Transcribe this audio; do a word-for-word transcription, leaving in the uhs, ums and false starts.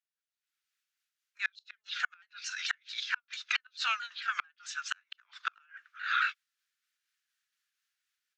Ja, stimmt. Ich vermeide das. Ich, ich, ich, hab, ich bin im Zoll und ich vermeide das jetzt eigentlich auch gerade.